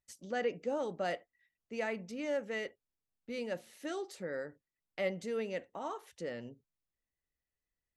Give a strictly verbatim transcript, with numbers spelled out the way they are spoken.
let it go. But the idea of it being a filter and doing it often